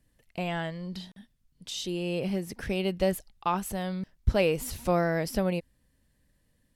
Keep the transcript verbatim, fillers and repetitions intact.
And she has created this awesome place for so many